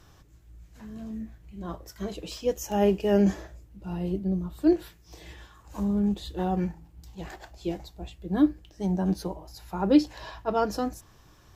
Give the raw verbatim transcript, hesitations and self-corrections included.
Ähm, genau, jetzt kann ich euch hier zeigen bei Nummer fünf. Und ähm, ja, hier zum Beispiel, ne, sehen dann so aus, farbig. Aber ansonsten